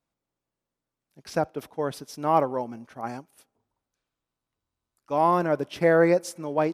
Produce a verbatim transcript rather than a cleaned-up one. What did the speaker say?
Except, of course, it's not a Roman triumph. Gone are the chariots and the white